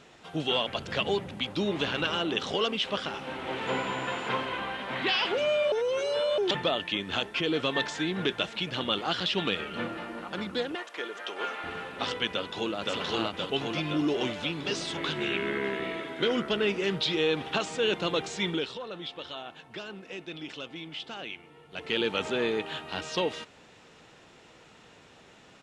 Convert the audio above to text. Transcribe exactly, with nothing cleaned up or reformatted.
ובו הרפתקאות, בידור והנאה לכל המשפחה. יאהו! ברקין, הכלב המקסים בתפקיד המלאך השומר. אני באמת כלב טוב, אך בדרכו להצלחה עומדים מולו אויבים מסוכנים. מאולפני אם ג'י אם, הסרט המקסים לכל המשפחה, גן עדן לכלבים שתיים. לכלב הזה, הסוף